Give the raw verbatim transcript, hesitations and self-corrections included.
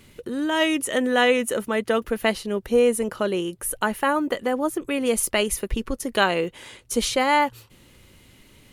loads and loads of my dog professional peers and colleagues, I found that there wasn't really a space for people to go to share